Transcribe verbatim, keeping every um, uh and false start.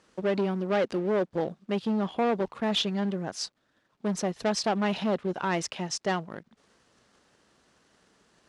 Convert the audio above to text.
already on the right the whirlpool, making a horrible crashing under us, whence I thrust out my head with eyes cast downward.